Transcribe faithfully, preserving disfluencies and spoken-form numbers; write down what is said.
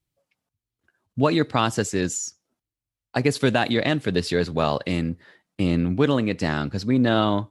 what your process is, I guess, for that year and for this year as well, in in whittling it down, because we know